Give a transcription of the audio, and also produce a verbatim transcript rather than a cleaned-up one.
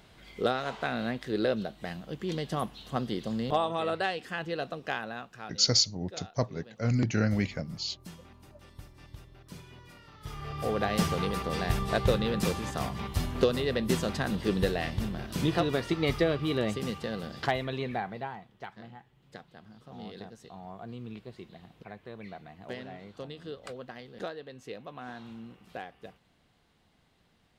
แล้วตั้งแต่นั้นคือเริ่มดัดแปลงเอ้ยพี่ไม่ชอบความถี่ตรงนี้พอพอเราได้ค่าที่เราต้องการแล้ว accessible to public only during weekends โอเวอร์ไดร์ตัวนี้เป็นตัวแรกและตัวนี้เป็นตัวที่สองตัวนี้จะเป็น distortion คือมันจะแรงขึ้นมานี่คือแบบ signature พี่เลย signature เลยใครมาเรียนแบบไม่ได้จับไหมฮะจับจับฮะเขามีลิขสิทธิ์อ๋ออันนี้มีลิขสิทธิ์นะฮะคาแรคเตอร์เป็นแบบไหนฮะเป็นตัวนี้คือโอเวอร์ไดร์เลยก็จะเป็นเสียงประมาณแตกจาก